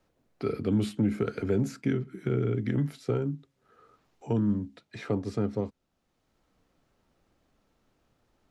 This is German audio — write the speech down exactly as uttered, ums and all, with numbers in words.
Da, da müssten wir für Events ge äh, geimpft sein. Und ich fand das einfach